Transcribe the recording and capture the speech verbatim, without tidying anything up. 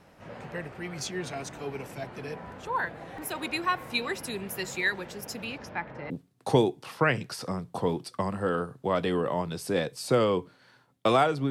Compared to previous years, how has COVID affected it? Sure. So we do have fewer students this year, which is to be expected. Quote, pranks, unquote, on her while they were on the set. So a lot of